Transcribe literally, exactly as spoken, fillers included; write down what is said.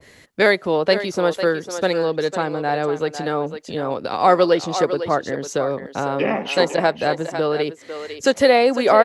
Very cool. Thank Very you so cool. much Thank for so much spending a little bit of time on that. I always like to know, like to you know, know our relationship, our relationship with partners. With partners. So um, yeah, it's sure. nice to have that, nice visibility. Have that visibility. So today so we today are